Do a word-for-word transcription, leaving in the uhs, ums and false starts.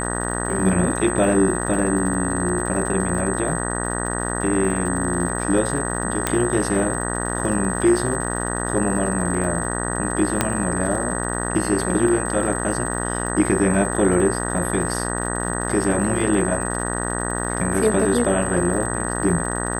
Bueno, y para el, para el, para terminar ya, el closet yo quiero que sea con un piso como marmoleado, un piso marmoleado, y si es posible en toda la casa, y que tenga colores cafés, que sea muy elegante, que tenga Siento espacios que... para relojes. Dime.